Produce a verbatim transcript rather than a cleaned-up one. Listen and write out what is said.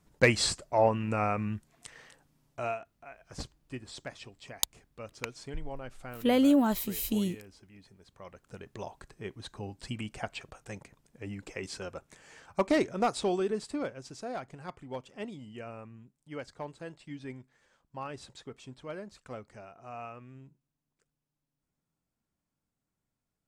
based on. Um, uh, a, did a special check, but uh, it's the only one I found in about three or four years of using this product that it blocked. It was called T V Catch-Up, I think, a U K server. Okay, and that's all it is to it. As I say, I can happily watch any um, U S content using my subscription to Identity Cloaker. Um,